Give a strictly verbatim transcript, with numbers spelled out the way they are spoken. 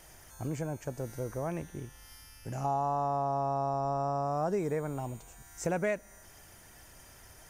அனுஷ நட்சத்திரத்தில் இருக்கிறவா இன்றைக்கி விடாது இறைவன் நாமத்தை. சில பேர்